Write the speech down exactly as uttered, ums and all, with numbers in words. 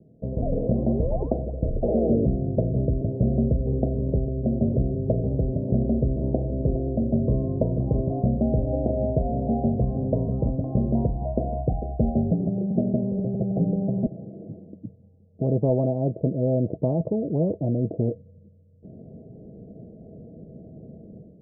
What if I want to add some air and sparkle? Well, I need to